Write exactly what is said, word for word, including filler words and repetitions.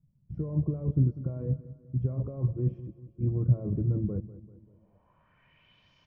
Storm clouds in the sky, Jaga wished he would have remembered.